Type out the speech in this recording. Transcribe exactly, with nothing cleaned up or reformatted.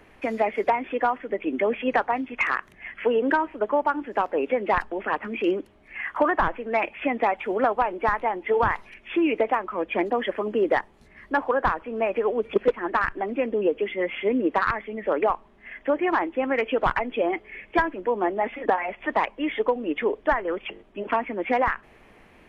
现在是丹西高速的锦州西到班吉塔，福营高速的沟帮子到北镇站无法通行。葫芦岛境内现在除了万家站之外，其余的站口全都是封闭的。那葫芦岛境内这个雾气非常大，能见度也就是十米到二十米左右。昨天晚间为了确保安全，交警部门呢是在四百一十公里处断流区已经发现了车辆。